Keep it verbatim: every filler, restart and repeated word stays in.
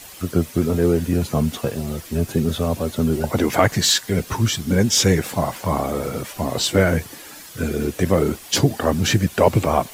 begynder at lave alle de her stamtræer og de her ting, og så arbejde sig ned. Og det var faktisk uh, pudsigt med den sag fra, fra, uh, fra Sverige. Uh, det var jo to, der nu siger vi dobbeltarm,